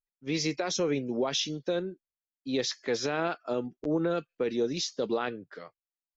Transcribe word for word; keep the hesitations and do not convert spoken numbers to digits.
Visità sovint Washington i es casà amb una periodista blanca.